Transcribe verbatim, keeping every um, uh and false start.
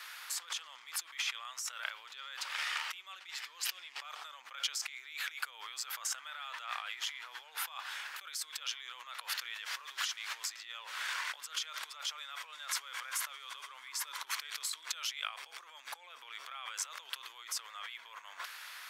Osvedčenom Mitsubishi Lancer Evo deväť. Tí mali byť dôstojným partnerom pre českých rýchlíkov Josefa Semeráda a Jiřího Wolfa, ktorí súťažili rovnako v triede produkčných vozidiel. Od začiatku začali naplňať svoje predstavy o dobrom výsledku v tejto súťaži a po prvom kole boli práve za touto dvojicou na výbornom.